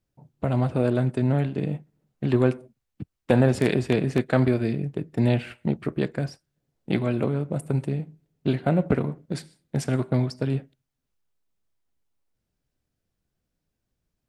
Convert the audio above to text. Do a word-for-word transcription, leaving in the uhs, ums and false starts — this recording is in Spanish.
para más adelante, ¿no? El de, el de igual tener ese, ese, ese cambio de, de tener mi propia casa. Igual lo veo bastante lejano, pero es, es algo que me gustaría.